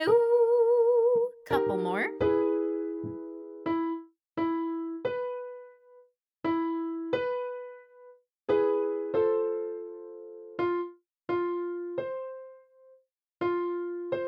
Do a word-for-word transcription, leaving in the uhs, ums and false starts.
Ooh, couple more.